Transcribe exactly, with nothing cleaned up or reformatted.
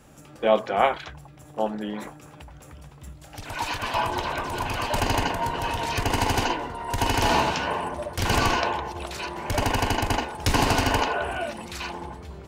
Ja, daar. Van die...